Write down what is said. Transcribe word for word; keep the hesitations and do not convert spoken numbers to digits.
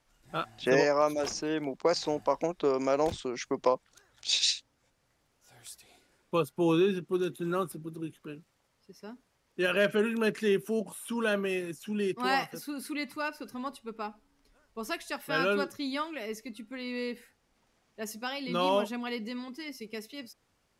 Ah, J'ai bon. ramassé mon poisson, par contre euh, ma lance euh, je peux pas. Pas se poser, c'est pas d'être une lance, c'est pas de récupérer. C'est ça. Il aurait fallu que je mette les fours sous, la mais... sous les toits. Ouais, en fait. sous, sous les toits, parce qu'autrement tu peux pas. C'est pour ça que je t'ai refait ben un là, toit triangle, est-ce que tu peux les... Là c'est pareil, les lits, moi j'aimerais les démonter, c'est casse-pied.